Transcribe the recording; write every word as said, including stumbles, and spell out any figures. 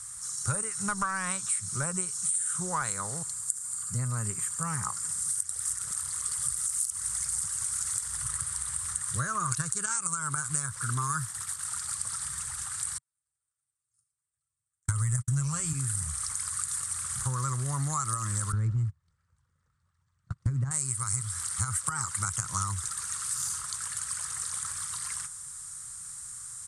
Put it in the branch, let it swell, then let it sprout. Well, I'll take it out of there about after tomorrow. Cover it up in the leaves. Pour a little warm water on it every evening. Two days, I have sprouts about that long.